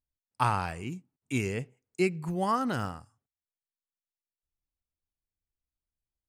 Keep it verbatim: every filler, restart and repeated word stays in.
I, I, iguana.